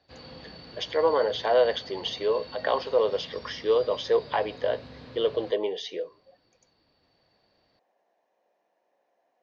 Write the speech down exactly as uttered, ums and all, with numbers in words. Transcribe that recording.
Es troba amenaçada d'extinció a causa de la destrucció del seu hàbitat i la contaminació.